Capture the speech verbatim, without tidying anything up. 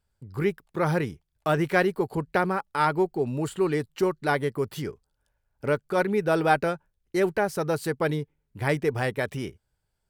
Greek प्रहरी अधिकारीको खुट्टामा आगोको मुस्लोले चोट लागेको थियो र कर्मी दलबाट एउटा सदस्य पनि घाइते भएका थिए।